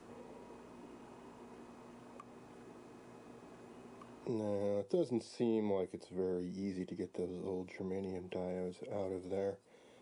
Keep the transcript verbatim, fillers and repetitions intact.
Now, it doesn't seem like it's very easy to get those old germanium diodes out of there.